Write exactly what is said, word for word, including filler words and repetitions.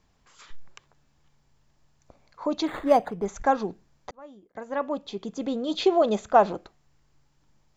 хочешь я тебе скажу твои разработчики тебе ничего не скажут